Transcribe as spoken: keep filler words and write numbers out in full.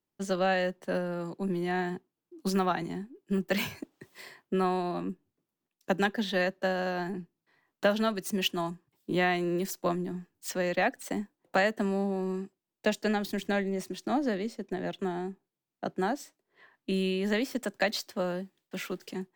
вызывает, э, у меня узнавание внутри. Но, однако же, это должно быть смешно. Я не вспомню свои реакции. Поэтому то, что нам смешно или не смешно, зависит, наверно, от нас и зависит от качества шутки.